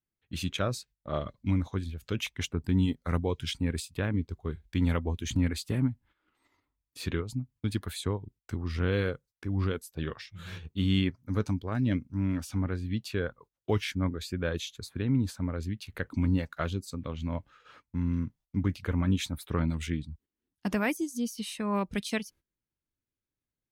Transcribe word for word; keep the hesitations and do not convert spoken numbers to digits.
И сейчас э, мы находимся в точке, что ты не работаешь нейросетями, такой, ты не работаешь нейросетями. Серьезно? Ну, типа, все, ты уже, ты уже отстаешь. И в этом плане м, саморазвитие очень много съедает сейчас времени. Саморазвитие, как мне кажется, должно м, быть гармонично встроено в жизнь. А давайте здесь еще прочертим